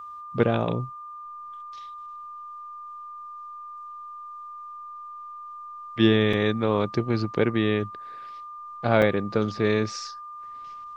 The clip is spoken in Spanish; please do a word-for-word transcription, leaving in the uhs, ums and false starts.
Bravo. Bien, no, te fue súper bien. A ver, entonces,